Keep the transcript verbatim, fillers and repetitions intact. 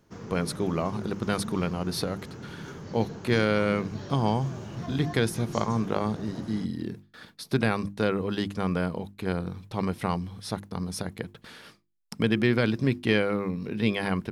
på en skola, eller på den skolan jag hade sökt. Och eh, ja, lyckades träffa andra i, i studenter och liknande och eh, ta mig fram sakta men säkert. Men det blir väldigt mycket ringa hem till